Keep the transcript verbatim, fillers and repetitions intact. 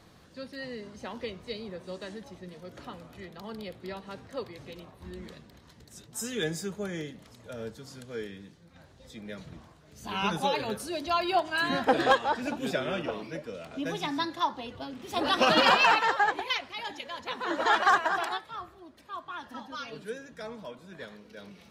就是想要给你建议的时候，但是其实你会抗拒，然后你也不要他特别给你资源。资资源是会呃，就是会尽量不。傻瓜，有资源就要用啊！就是不想要有那个啊。你不想当靠北，不想当。你看他又捡到枪，想当靠父靠爸靠爸。我觉得是刚好就是两两